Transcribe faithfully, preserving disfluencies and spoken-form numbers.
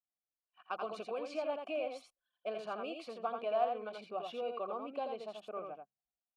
A conseqüència d'aquest, els amics es van quedar en una situació econòmica desastrosa.